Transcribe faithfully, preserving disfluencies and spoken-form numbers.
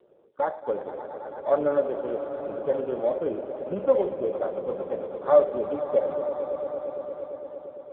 কাজ করে অন্যান্য দেশের বিজ্ঞানীদের মতোই দ্রুত গতিতে কাজ করতে ভারতীয় বিজ্ঞানী।